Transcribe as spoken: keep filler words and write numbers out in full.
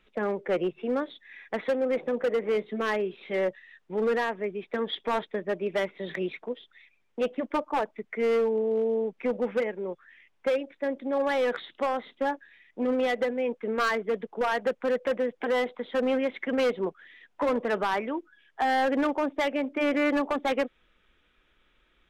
estão caríssimas, as famílias estão cada vez mais uh, vulneráveis e estão expostas a diversos riscos, e aqui o pacote que o, que o Governo tem, portanto, não é a resposta, nomeadamente, mais adequada para, todas, para estas famílias que mesmo com trabalho uh, não conseguem ter, não conseguem